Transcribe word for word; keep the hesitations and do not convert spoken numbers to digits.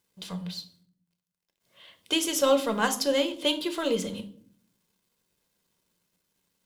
platforms. This is all from us today. Thank you for listening.